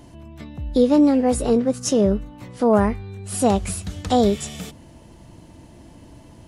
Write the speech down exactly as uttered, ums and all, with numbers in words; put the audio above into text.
Even numbers end with two, four, six, eight.